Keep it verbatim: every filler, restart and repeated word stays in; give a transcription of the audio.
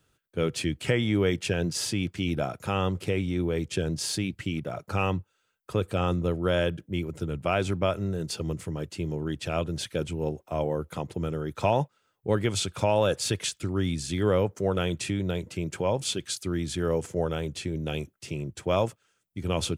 Go to K U H N C P dot com, K U H N C P dot com. Click on the red Meet with an Advisor button, and someone from my team will reach out and schedule our complimentary call. Or give us a call at six three zero, four nine two, one nine one two, six three zero, four nine two, one nine one two. You can also